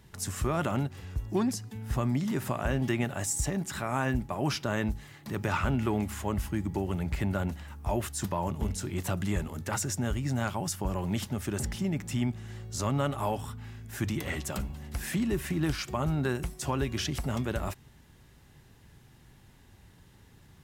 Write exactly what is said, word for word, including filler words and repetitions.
zu fördern und Familie vor allen Dingen als zentralen Baustein der Behandlung von frühgeborenen Kindern aufzubauen und zu etablieren. Und das ist eine riesen Herausforderung, nicht nur für das Klinikteam, sondern auch für die Eltern. Viele, viele spannende, tolle Geschichten haben wir da erfahren.